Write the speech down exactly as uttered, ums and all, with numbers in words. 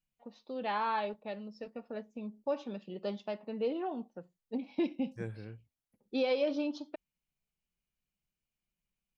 costurar, eu quero não sei o que. Eu falei assim, poxa, meu filho, então a gente vai aprender juntas. Aham. E aí a gente